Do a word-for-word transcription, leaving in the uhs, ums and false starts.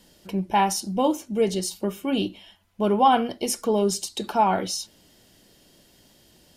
You can pass both bridges for free, but one is closed to cars.